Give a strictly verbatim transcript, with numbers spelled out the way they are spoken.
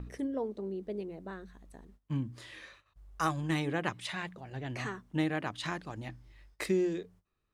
ขึ้นลงตรงนี้เป็นยังไงบ้างคะอาจารย์อืมเอาในระดับชาติก่อนแล้วกันเนาะในระดับชาติก่อนเนี่ยคือ